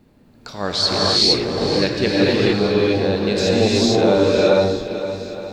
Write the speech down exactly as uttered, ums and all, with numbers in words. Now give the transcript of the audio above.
Для тех, которые не смогут